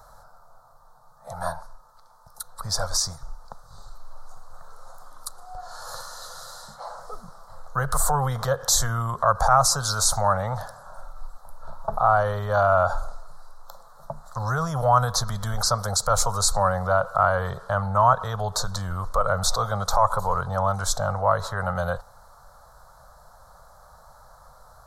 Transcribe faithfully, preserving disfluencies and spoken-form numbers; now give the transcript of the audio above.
Amen. Please have a seat. Right before we get to our passage this morning, I uh, really wanted to be doing something special this morning that I am not able to do, but I'm still going to talk about it, and you'll understand why here in a minute.